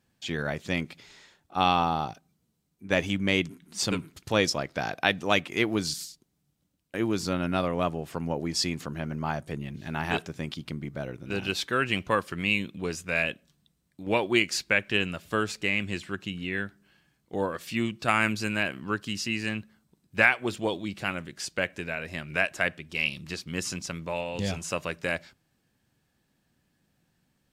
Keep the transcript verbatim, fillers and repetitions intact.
year. I think uh, that he made some plays like that. I like it was it was on another level from what we've seen from him, in my opinion. And I have the, to think he can be better than the that. The discouraging part for me was that what we expected in the first game, his rookie year, or a few times in that rookie season, that was what we kind of expected out of him, that type of game, just missing some balls yeah. and stuff like that.